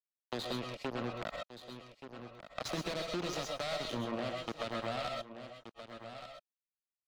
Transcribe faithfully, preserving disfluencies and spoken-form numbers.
As temperaturas às tardes no norte do Paraná